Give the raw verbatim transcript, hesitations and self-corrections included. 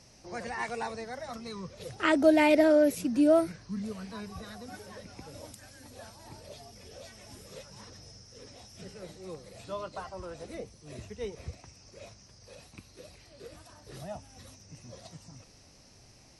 आगो लाएर सिधियो